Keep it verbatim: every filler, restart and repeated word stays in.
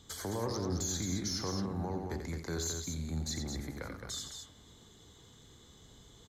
Les flors en si són molt petites i insignificants.